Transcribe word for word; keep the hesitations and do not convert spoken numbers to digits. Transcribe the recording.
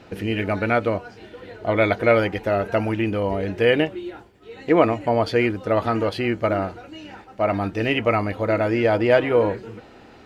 Definir el campeonato, hablar las claras de que está, está muy lindo el T N. Y bueno, vamos a seguir trabajando así para, para mantener y para mejorar a día a diario